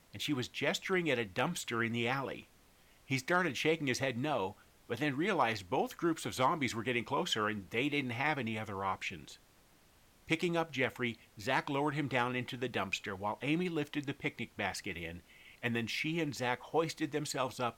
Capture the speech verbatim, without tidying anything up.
and she was gesturing at a dumpster in the alley. He started shaking his head no, but then realized both groups of zombies were getting closer and they didn't have any other options. Picking up Jeffrey, Zach lowered him down into the dumpster while Amy lifted the picnic basket in, and then she and Zach hoisted themselves up